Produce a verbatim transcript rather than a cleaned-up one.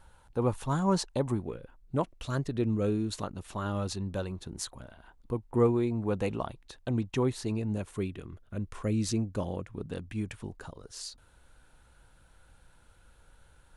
There were flowers everywhere, not planted in rows like the flowers in Bellington Square, but growing where they liked and rejoicing in their freedom and praising God with their beautiful colours.